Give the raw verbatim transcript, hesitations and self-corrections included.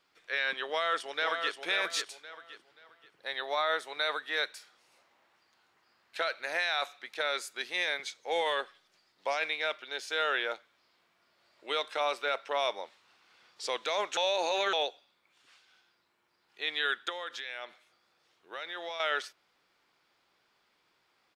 and your wires will never get pinched, and your wires will never get cut in half, because the hinge or binding up in this area will cause that problem. So don't drill a hole or bolt in your door jamb. Run your wires